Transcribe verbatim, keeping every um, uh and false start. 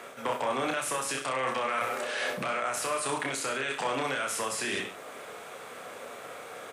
با قانون اساسی قرار دارد. بر اساس حکم صریح قانون اساسی